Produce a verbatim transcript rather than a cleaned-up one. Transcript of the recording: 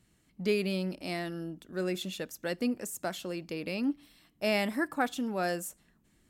dating and relationships, but I think especially dating. And her question was,